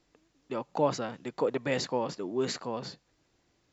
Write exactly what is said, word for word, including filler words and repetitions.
your course ah the co~ the best course the worst course